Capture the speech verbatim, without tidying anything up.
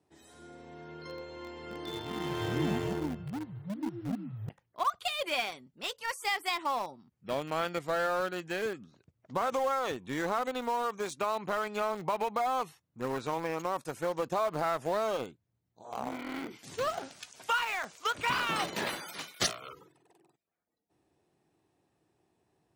Okay then, make yourselves at home. Don't mind if I already did. By the way, do you have any more of this Dom Perignon bubble bath? There was only enough to fill the tub halfway. Fire! Look out!